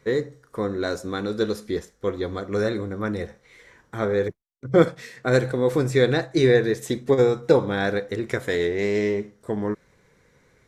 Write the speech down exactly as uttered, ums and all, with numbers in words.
¿eh? Con las manos de los pies, por llamarlo de alguna manera. A ver, a ver cómo funciona y ver si puedo tomar el café como